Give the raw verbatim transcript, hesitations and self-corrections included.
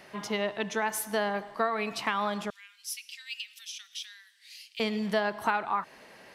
to address the growing challenge around securing infrastructure in the cloud